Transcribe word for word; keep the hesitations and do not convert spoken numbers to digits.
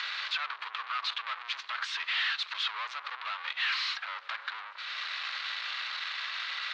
třeba dopodrobná, co to pak může v praxi způsobovat za problémy, tak